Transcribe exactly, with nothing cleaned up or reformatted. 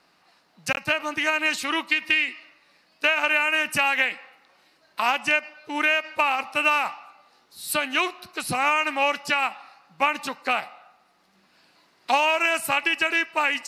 जथेबंदियां ने शुरू की ते हरियाणे च आ गए। अज पूरे भारत का संयुक्त किसान मोर्चा बन चुका है और साडी जिहड़ी भाई